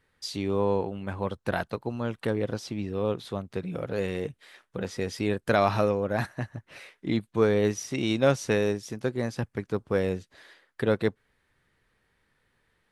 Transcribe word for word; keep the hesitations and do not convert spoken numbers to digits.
recibió un mejor trato como el que había recibido su anterior, eh, por así decir, trabajadora. Y pues sí, no sé, siento que en ese aspecto pues creo que